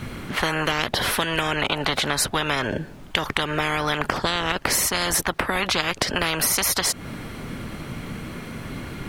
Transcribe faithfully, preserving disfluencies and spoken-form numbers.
than that for non-Indigenous women. Doctor Marilyn Clark says the project, named Sister